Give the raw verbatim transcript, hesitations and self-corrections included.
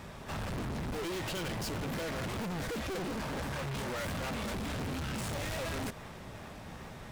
What are your clinics with the camera?